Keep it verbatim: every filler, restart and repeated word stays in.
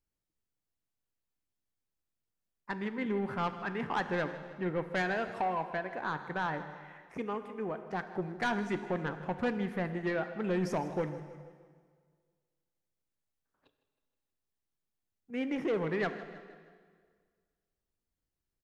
อันนี้ไม่รู้ครับอันนี้เขาอาจจะแบบอยู่กับแฟนแล้วก็คอกับแฟนแล้วก็อาจก็ได้คือน้องคิดดูอะจากกลุ่มเก้าถึงสิบคนอะพอเพื่อนมีแฟนเยอะๆอะมันเหลืออยู่สองคนนี่นี่คือเหตุผลที่แบบ